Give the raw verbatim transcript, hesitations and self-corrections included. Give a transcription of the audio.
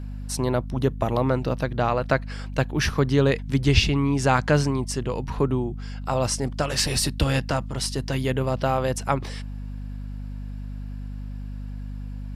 na půdě parlamentu a tak dále, tak, tak už chodili vyděšení zákazníci do obchodů a vlastně ptali se, jestli to je ta prostě ta jedovatá věc a